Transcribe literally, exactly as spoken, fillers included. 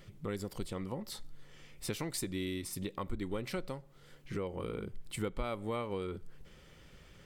dans les entretiens de vente, sachant que c'est, des, c'est des, un peu des one-shot. Hein. Genre, euh, tu vas pas avoir... Euh,